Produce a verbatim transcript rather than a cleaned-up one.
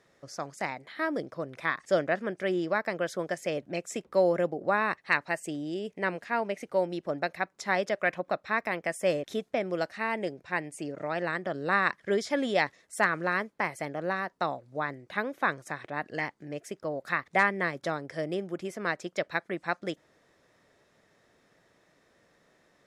สองแสนห้าหมื่น คนค่ะส่วนรัฐมนตรีว่าการกระทรวงเกษตรเม็กซิโกระบุว่าหากภาษีนำเข้าเม็กซิโกมีผลบังคับใช้จะกระทบกับภาคการเกษตรคิดเป็นมูลค่า หนึ่งพันสี่ร้อย ล้านดอลลาร์หรือเฉลี่ย สามล้านแปดแสน ดอลลาร์ต่อวันทั้งฝั่งสหรัฐและเม็กซิโกค่ะด้านนายจอห์นเคอร์นินวุฒิสมาชิกจากพรรครีพับลิก